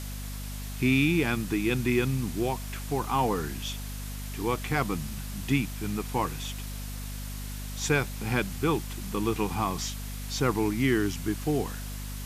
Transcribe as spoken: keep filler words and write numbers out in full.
He and the Indian walked for hours to a cabin deep in the forest. Seth had built the little house several years before.